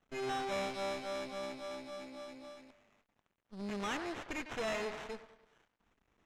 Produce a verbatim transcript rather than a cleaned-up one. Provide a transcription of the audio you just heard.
Внимание встречающих!